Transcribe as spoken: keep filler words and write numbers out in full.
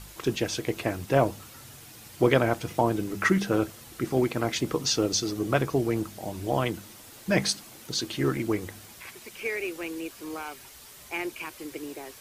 to Jessica Kandel. We're going to have to find and recruit her before we can actually put the services of the medical wing online. Next, the security wing. The security wing needs some love, and Captain Benitez.